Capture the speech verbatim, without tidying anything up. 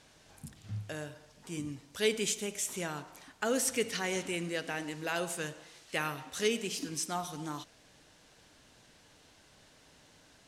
äh, den Predigtext ja ausgeteilt, den wir dann im Laufe der Predigt uns nach und nach